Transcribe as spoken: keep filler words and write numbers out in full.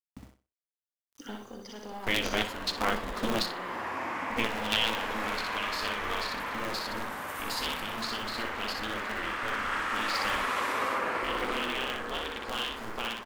L'ho incontrato anche. Great Reference Park Coast. Being land at Route twenty-seven west of Coastal, a sinking some surplus military equipment, police staff. And we're going to get our blood decline from